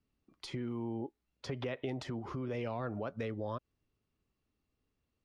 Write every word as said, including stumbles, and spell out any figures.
to to get into who they are and what they want.